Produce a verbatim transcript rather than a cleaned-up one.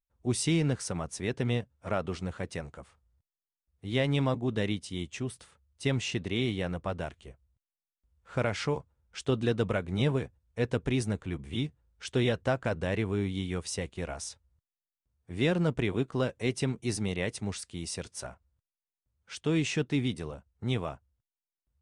усеянных самоцветами радужных оттенков. Я не могу дарить ей чувств, тем щедрее я на подарки. Хорошо, что для Доброгневы это признак любви, что я так одариваю ее всякий раз. Верно привыкла этим измерять мужские сердца. Что еще ты видела, Нева?